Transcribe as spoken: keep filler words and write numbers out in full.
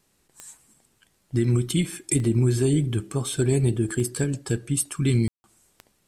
Des motifs et des mosaïques de porcelaine et de cristal tapissent tous les murs.